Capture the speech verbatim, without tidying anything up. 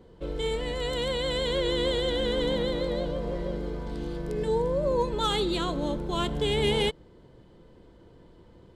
Nu mai iau o poate